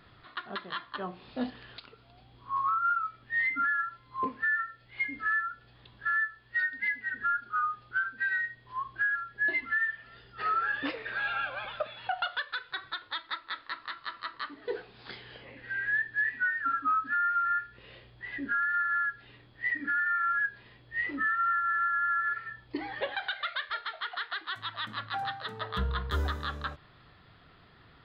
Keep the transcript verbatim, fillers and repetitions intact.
Okay, go.